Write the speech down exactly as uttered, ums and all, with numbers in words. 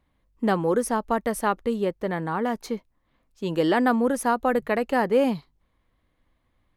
நம்மூரு சாப்பாட்ட சாப்ட்டு எத்தன நாளாச்சு... இங்கெல்லாம் நம்மூரு சாப்பாடு கெடைக்காதே...